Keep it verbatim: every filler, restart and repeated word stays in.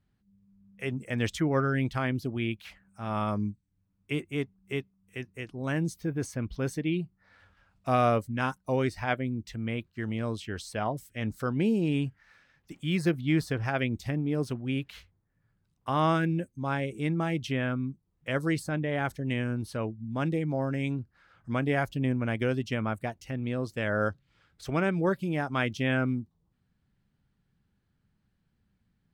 and, and there's two ordering times a week. Um, it, it, it, it, it lends to the simplicity of not always having to make your meals yourself. And for me, the ease of use of having ten meals a week on my, in my gym every Sunday afternoon. So Monday morning or Monday afternoon, when I go to the gym, I've got ten meals there. So when I'm working at my gym,